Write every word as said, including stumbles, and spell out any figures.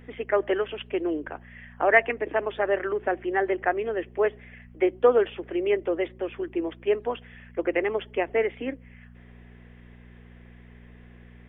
y cautelosos que nunca. Ahora que empezamos a ver luz al final del camino, después de todo el sufrimiento de estos últimos tiempos, lo que tenemos que hacer es ir